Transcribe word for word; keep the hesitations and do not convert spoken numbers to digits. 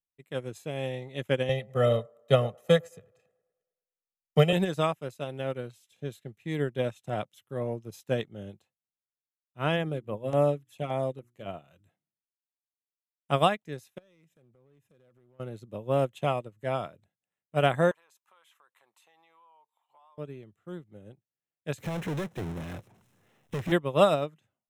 Think of a saying, if it ain't broke, don't fix it. When in his office, I noticed his computer desktop scrolled the statement, I am a beloved child of God. I liked his faith and belief that everyone is a beloved child of God, but I heard his push for continual quality improvement as contradicting that. If you're beloved,